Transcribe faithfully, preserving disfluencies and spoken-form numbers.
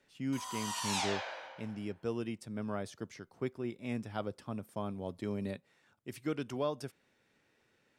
Huge game changer in the ability to memorize scripture quickly and to have a ton of fun while doing it. If you go to Dwell Differently,